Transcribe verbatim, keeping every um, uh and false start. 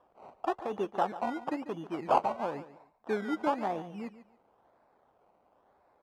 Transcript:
có thể được cảm ấn trên trình diện xã hội. Vì lý do này như